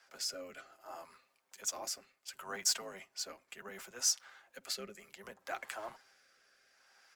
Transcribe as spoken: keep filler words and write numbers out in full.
episode. Um, it's awesome. It's a great story. So get ready for this episode of the engearment dot com.